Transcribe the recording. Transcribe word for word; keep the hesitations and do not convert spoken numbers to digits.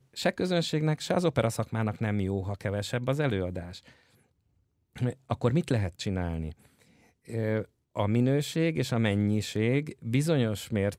se közönségnek, se az opera szakmának nem jó, ha kevesebb az előadás. Akkor mit lehet csinálni? A minőség és a mennyiség bizonyos mért